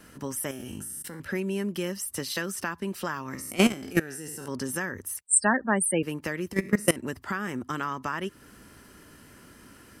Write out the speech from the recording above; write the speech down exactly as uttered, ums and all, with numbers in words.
savings, from premium gifts to show-stopping flowers and irresistible desserts. Start by saving thirty-three percent with Prime on all body